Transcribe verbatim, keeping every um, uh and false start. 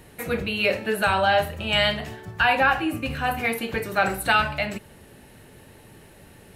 would be the Zalas, and I got these because Hair Secrets was out of stock, and